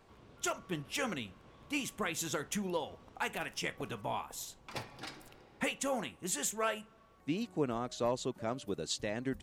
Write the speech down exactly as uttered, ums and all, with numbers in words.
Jumpin' Jiminy! These prices are too low. I gotta check with the boss. Hey, Tony, is this right? The Equinox also comes with a standard